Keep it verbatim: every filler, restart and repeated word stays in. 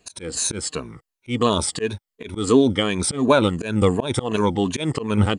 justice system. He blasted, it was all going so well and then the Right Honourable Gentleman had